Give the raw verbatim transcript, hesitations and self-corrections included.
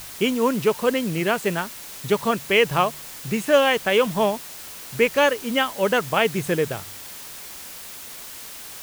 ᱤᱧ ᱩᱱ ᱡᱚᱠᱷᱚᱱᱤᱧ ᱱᱤᱨᱟᱥ ᱮᱱᱟ ᱡᱚᱠᱷᱚᱱ ᱯᱮ ᱫᱷᱟᱣ ᱫᱤᱥᱟᱹ ᱟᱭ ᱛᱟᱭᱚᱢ ᱦᱚᱸ ᱵᱮᱠᱟᱨ ᱤᱧᱟᱹᱜ ᱚᱨᱰᱟᱨ ᱵᱟᱭ ᱫᱤᱥᱟᱹ ᱞᱮᱫᱟ ᱾